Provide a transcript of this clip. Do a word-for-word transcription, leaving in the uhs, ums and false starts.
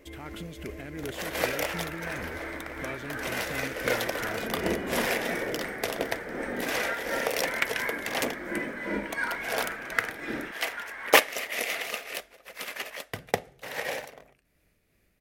toxins to enter the circulation of the animal, causing inflammatory processes.